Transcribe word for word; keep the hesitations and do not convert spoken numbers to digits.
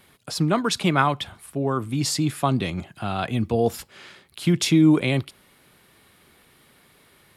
Some numbers came out for V C funding uh, in both Q two and